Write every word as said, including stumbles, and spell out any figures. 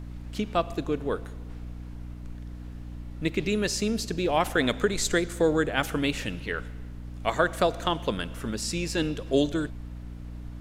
Keep up the good work. Nicodemus seems to be offering a pretty straightforward affirmation here, a heartfelt compliment from a seasoned, older